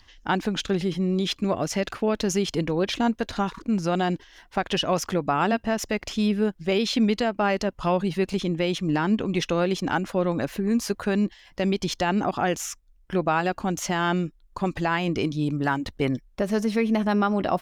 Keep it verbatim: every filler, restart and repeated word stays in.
Anführungsstrichen nicht nur aus Headquarter-Sicht in Deutschland betrachten, sondern faktisch aus globaler Perspektive. Welche Mitarbeiter brauche ich wirklich in welchem Land, um die steuerlichen Anforderungen erfüllen zu können, damit ich dann auch als globaler Konzern compliant in jedem Land bin? Das hört sich wirklich nach einer Mammutaufgabe